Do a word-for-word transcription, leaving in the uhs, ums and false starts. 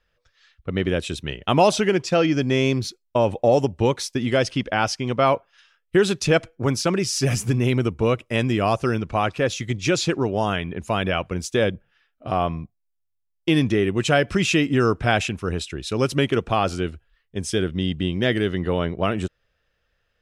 But maybe that's just me. I'm also going to tell you the names of all the books that you guys keep asking about. Here's a tip. When somebody says the name of the book and the author in the podcast, you can just hit rewind and find out. But instead, um, inundated, which I appreciate your passion for history. So let's make it a positive instead of me being negative and going, why don't you just...